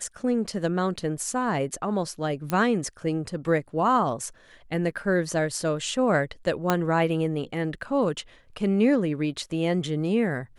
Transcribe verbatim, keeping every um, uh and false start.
rocks cling to the mountain sides almost like vines cling to brick walls, and the curves are so short that one riding in the end coach can nearly reach the engineer.